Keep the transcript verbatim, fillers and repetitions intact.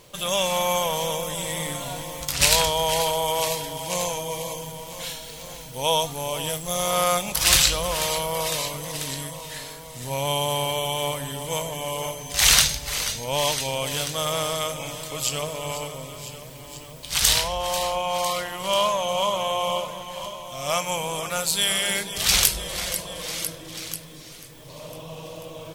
بابای من کجایی؟ وای وای بابای من کجایی؟ وای وای همون از این